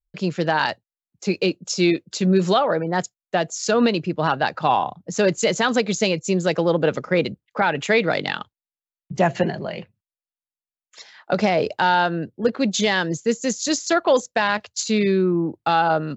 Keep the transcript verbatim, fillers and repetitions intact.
looking for that to it, to to move lower. I mean, that's that's so many people have that call. So it's, it sounds like you're saying it seems like a little bit of a crowded crowded trade right now. Definitely. Okay, um, Liquid Gems. This this just circles back to um,